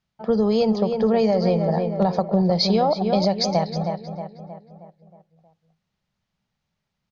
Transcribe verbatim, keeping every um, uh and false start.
produir entre octubre i desembre. La fecundació és externa.